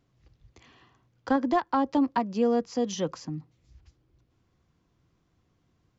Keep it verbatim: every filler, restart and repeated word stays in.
Когда атом отделается Джексон?